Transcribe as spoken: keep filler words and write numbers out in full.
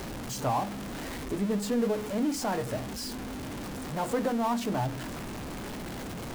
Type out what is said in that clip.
stop. If you're concerned about any side effects, now for denosumab,